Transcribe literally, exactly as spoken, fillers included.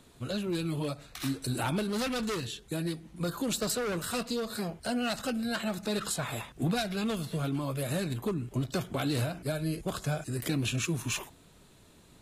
من اجل انه هو العمل مازال ما بداش، يعني ما يكونش تصور خاطئ وخاطئ. انا نعتقد ان احنا في الطريق الصحيح، وبعد لا نضغطوا على المواضيع هذه الكل ونتفقوا عليها، يعني وقتها اذا كان باش نشوفوا